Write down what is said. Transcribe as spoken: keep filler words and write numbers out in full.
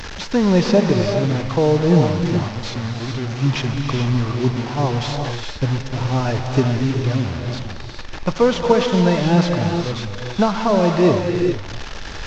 First thing they said to me when I called in on the office in the little ancient colonial wooden house beneath the high, thin-leaved elms, the first question they asked me was not how I did,